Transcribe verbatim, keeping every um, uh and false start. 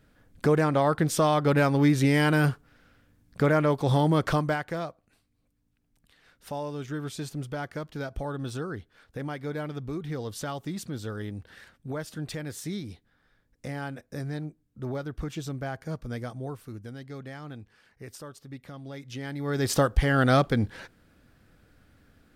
go down to Arkansas, go down to Louisiana, go down to Oklahoma, come back up. Follow those river systems back up to that part of Missouri. They might go down to the boot hill of southeast Missouri and western Tennessee. And and then the weather pushes them back up and they got more food. Then they go down and it starts to become late January. They start pairing up and